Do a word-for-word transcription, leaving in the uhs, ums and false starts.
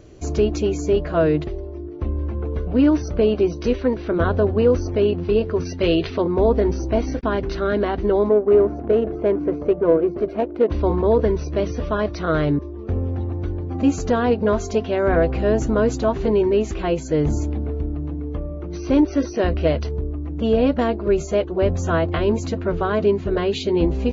D T C code. Wheel speed is different from other wheel speed. Vehicle speed for more than specified time. Abnormal wheel speed sensor signal is detected for more than specified time. This diagnostic error occurs most often in these cases. Sensor circuit. The Airbag Reset website aims to provide information in